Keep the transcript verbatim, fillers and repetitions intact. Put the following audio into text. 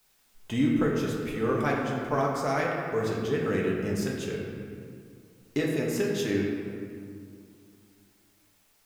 Do you purchase pure hydrogen peroxide, or is it generated in situ? If in situ,